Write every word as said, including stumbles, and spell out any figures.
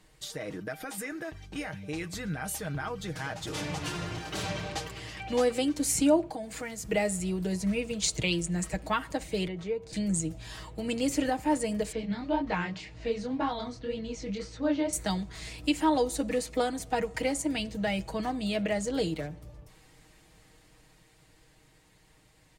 Ministério da Fazenda e a Rede Nacional de Rádio. No evento C E O Conference Brasil dois mil e vinte e três, nesta quarta-feira, dia quinze, o ministro da Fazenda, Fernando Haddad, fez um balanço do início de sua gestão e falou sobre os planos para o crescimento da economia brasileira.